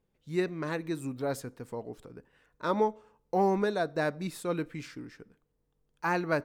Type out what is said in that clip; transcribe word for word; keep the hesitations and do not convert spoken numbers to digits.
یه مرگ زودرس اتفاق افتاده، اما عامل از ده بیست سال پیش شروع شده. البته